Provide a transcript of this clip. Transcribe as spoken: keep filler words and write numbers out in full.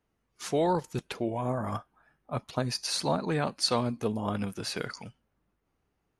Four of the "tawara" are placed slightly outside the line of the circle.